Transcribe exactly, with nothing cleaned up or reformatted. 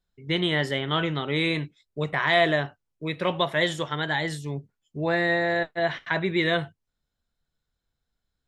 الدنيا زي ناري نارين وتعالى ويتربى في عزه حماد عزه وحبيبي ده.